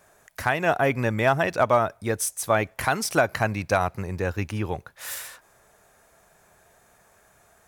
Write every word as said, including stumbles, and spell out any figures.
Keine eigene Mehrheit, aber jetzt zwei Kanzlerkandidaten in der Regierung.